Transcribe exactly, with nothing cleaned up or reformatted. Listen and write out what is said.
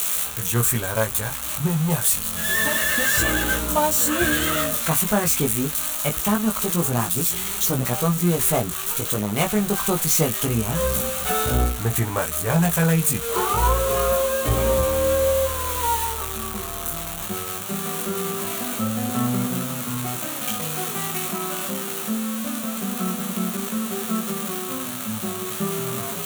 δυο φιλαράκια με μια σύμβαση. Κάθε Παρασκευή, επτά με οκτώ το βράδυ, στον εκατόν δύο εφ εμ και τον εννιά πενήντα οκτώ της Ερ τρία, με την Μαριάννα Καλαϊτζή.